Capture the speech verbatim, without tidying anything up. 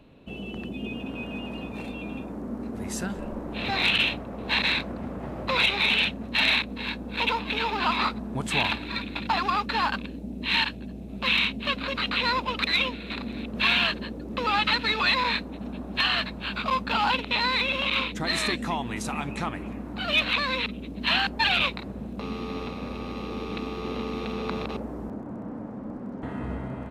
Lisa? I don't feel well. What's wrong? I woke up. It's like a terrible dream. Blood everywhere. Oh God, Harry. Try to stay calm, Lisa. I'm coming. Please, Harry.